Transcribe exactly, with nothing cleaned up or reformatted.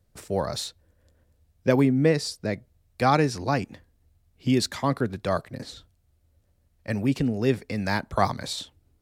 for us, that we miss that God is light. He has conquered the darkness, and we can live in that promise.